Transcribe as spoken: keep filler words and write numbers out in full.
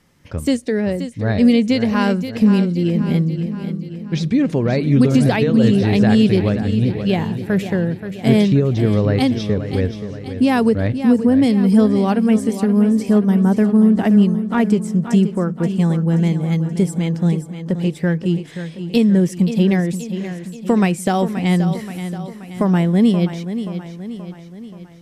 sisterhood. sisterhood. Right. I mean, I did right. have did community have and, and, and, and which is beautiful, right? You which is I need, I needed, what you needed. Yeah, yeah, for sure. For sure. And, which healed your relationship and, with, with yeah, with right? with women. Healed a lot of my sister wounds. Healed my mother wound. I mean, I did some deep work with healing women and dismantling the patriarchy in those containers for myself and for my lineage.